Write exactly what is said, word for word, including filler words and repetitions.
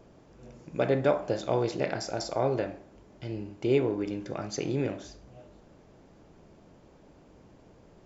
but the doctors always let us ask all them, and they were willing to answer emails.